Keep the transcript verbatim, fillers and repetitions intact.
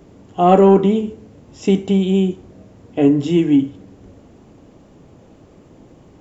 R O D, C T E and G V.